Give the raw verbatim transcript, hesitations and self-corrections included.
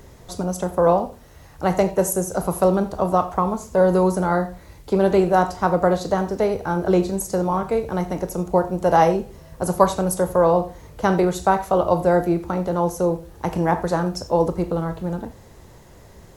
Minister for all. And I think this is a fulfilment of that promise. There are those in our community that have a British identity and allegiance to the monarchy, and I think it's important that I, as a First Minister for all, can be respectful of their viewpoint, and also I can represent all the people in our community.